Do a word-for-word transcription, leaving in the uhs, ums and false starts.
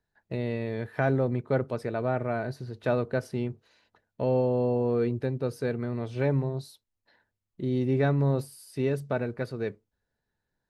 eh, jalo mi cuerpo hacia la barra, eso es echado casi, o intento hacerme unos remos. Y digamos, si es para el caso de